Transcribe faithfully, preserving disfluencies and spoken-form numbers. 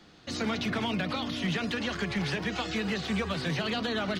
C'est moi qui commande, d'accord? Je viens de te dire que tu ne faisais plus partie des studios parce que j'ai regardé la voiture.